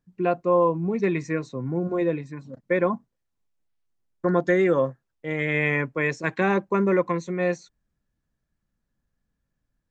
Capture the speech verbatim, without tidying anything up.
Un plato muy delicioso, muy, muy delicioso. Pero, como te digo, eh, pues acá cuando lo consumes